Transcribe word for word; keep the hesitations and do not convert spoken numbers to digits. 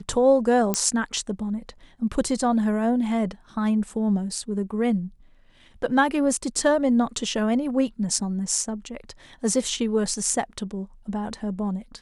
The tall girl snatched the bonnet and put it on her own head hind foremost with a grin. But Maggie was determined not to show any weakness on this subject, as if she were susceptible about her bonnet.